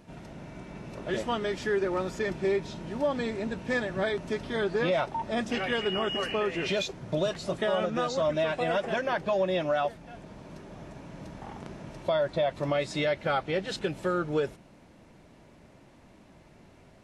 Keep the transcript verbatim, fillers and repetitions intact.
Okay. I just want to make sure that we're on the same page. You want me independent, right? Take care of this yeah. and take care of the north exposure. Just blitz the okay, front of this on that. And I, they're not going in, Ralph. Fire attack from I C I, copy. I just conferred with